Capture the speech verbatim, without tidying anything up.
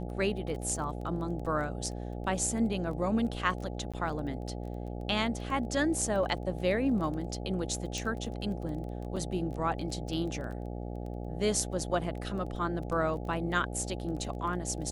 upgraded itself among boroughs by sending a Roman Catholic to Parliament, and had done so at the very moment in which the Church of England was being brought into danger. This was what had come upon the borough by not sticking to honest